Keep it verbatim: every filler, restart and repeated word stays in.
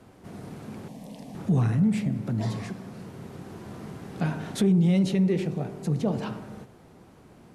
完全不能接受啊！所以年轻的时候啊，走教堂。